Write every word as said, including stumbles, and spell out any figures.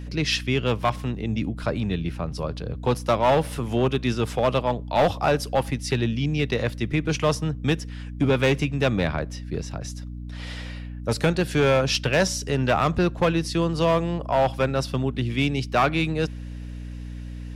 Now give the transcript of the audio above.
schwere Waffen in die Ukraine liefern sollte. Kurz darauf wurde diese Forderung auch als offizielle Linie der F D P beschlossen, mit überwältigender Mehrheit, wie es heißt. Das könnte für Stress in der Ampelkoalition sorgen, auch wenn das vermutlich wenig dagegen ist.